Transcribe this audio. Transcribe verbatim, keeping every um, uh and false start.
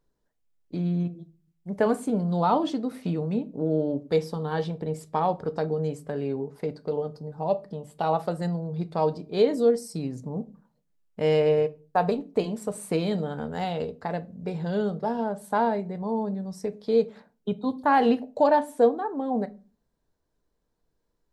E então, assim, no auge do filme, o personagem principal, o protagonista ali, o feito pelo Anthony Hopkins, está lá fazendo um ritual de exorcismo. É, tá bem tensa a cena, né? O cara berrando, ah, sai, demônio, não sei o quê. E tu tá ali com o coração na mão, né?